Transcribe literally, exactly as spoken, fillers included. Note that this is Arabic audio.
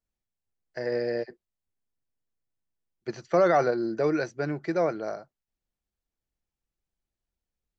آه، بتتفرج على الدوري الاسباني وكده ولا؟